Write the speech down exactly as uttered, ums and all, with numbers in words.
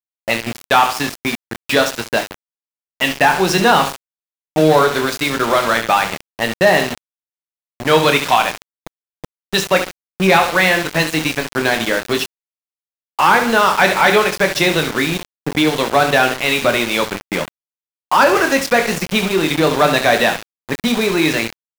and he stops his feet for just a second. And that was enough for the receiver to run right by him. And then, nobody caught him. Just like, he outran the Penn State defense for ninety yards, which I'm not, I, I don't expect Jalen Reed to be able to run down anybody in the open field. I would have expected Zakee Wheatley to be able to run that guy down. Zakee Wheatley is a